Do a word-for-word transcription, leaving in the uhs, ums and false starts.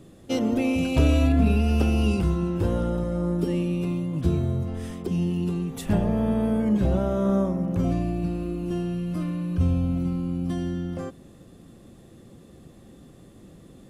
In me, loving you eternally.